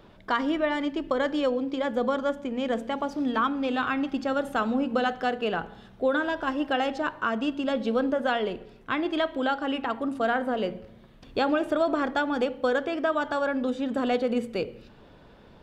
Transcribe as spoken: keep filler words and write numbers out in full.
काही वेळाने ती परत येऊन तिला जबरदस्तीने रस्त्यापासून लांब नेला आणि तिच्यावर सामूहिक बलात्कार केला। कोणाला काही कळायच्या आधी तिला जिवंत जाळले आणि तिला पुलाखाली टाकून फरार झालेत। यामुळे सर्व भारतामध्ये परत एकदा वातावरण दूषित झाल्याचे दिसते।